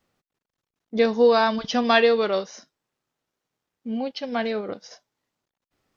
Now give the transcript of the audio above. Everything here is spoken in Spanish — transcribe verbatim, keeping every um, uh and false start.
Yo jugaba mucho Mario Bros. Mucho Mario Bros.